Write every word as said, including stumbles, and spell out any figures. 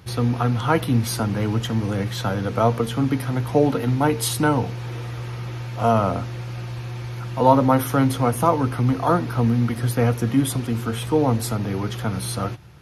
So I'm hiking Sunday, which I'm really excited about, but it's going to be kind of cold and might snow. Uh, a lot of my friends who I thought were coming aren't coming because they have to do something for school on Sunday, which kind of sucks.